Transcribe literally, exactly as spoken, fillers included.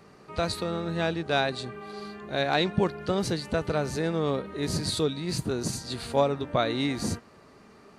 Está se tornando realidade. É, a importância de estar trazendo esses solistas de fora do país,